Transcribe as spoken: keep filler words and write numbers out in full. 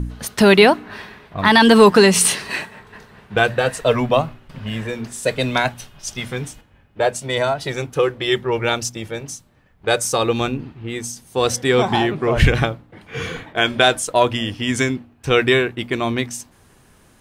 third year, um, and I'm the vocalist. That that's Aruba. He's in second math, Stephens. That's Neha. She's in third B A program, Stephens. That's Solomon. He's first year B A program. And that's Augie. He's in third year economics.